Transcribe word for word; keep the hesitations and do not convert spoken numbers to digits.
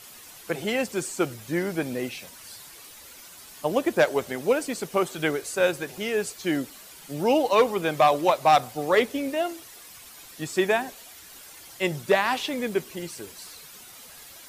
but he is to subdue the nations. Now look at that with me. What is he supposed to do? It says that he is to rule over them by what? By breaking them. You see that? And dashing them to pieces.